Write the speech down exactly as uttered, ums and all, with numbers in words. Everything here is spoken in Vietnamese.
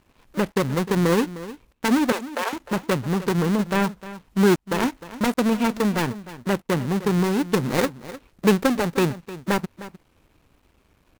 đạt chuẩn nông thôn mới, sáu mươi bảy xã đạt chuẩn nông thôn mới nâng cao, mười xã, ba trăm lẻ hai thôn bản đạt chuẩn nông thôn mới kiểu mẫu, bình quân toàn tỉnh đạt